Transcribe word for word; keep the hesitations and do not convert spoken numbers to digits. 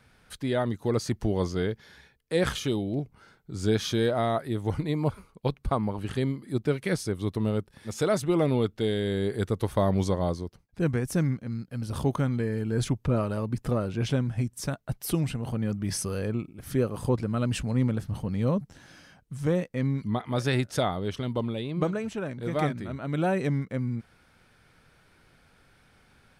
הפתיעה מכל הסיפור הזה, איכשהו, זה שהיבואנים עוד פעם מרוויחים יותר כסף. זאת אומרת, נסה להסביר לנו את, את התופעה המוזרה הזאת. תראה, בעצם הם, הם זכו כאן לאיזשהו פער, לארביטראז'. יש להם היצע עצום של מכוניות בישראל, לפי הערכות למעלה מ-שמונים אלף מכוניות, והם... מה, מה זה היצע? יש להם במלאים? במלאים שלהם, הבנתי. כן, כן. המלאי הם... הם...